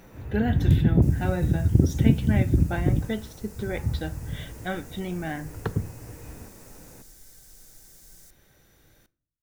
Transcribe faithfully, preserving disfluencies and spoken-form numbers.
The latter film, however, was taken over by uncredited director Anthony Mann.